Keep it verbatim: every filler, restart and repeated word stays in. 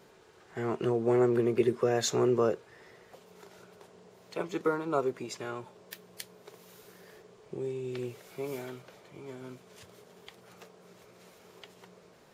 I don't know when I'm gonna get a glass one, but time to burn another piece now. We hang on, hang on.